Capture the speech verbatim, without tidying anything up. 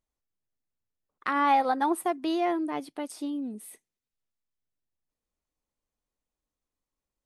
Ah, ela não sabia andar de patins.